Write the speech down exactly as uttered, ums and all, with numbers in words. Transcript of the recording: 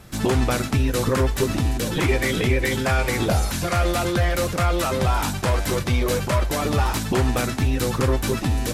Bombardiro crocodilo, lere lere lare la, trallallero trallallà, porco Dio e porco Allah, bombardiro crocodilo.